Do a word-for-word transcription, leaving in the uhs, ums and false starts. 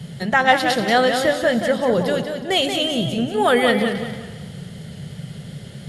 大概是什么样的身份之后，我就内心已经默认着